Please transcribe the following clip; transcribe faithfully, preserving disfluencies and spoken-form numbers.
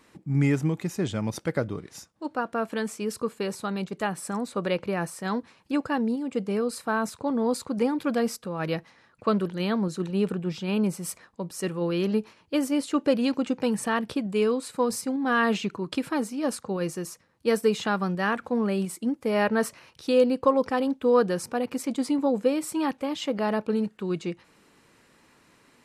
mesmo que sejamos pecadores. O Papa Francisco fez sua meditação sobre a criação e o caminho de Deus faz conosco dentro da história. Quando lemos o livro do Gênesis, observou ele, existe o perigo de pensar que Deus fosse um mágico que fazia as coisas e as deixava andar com leis internas que ele colocara em todas para que se desenvolvessem até chegar à plenitude.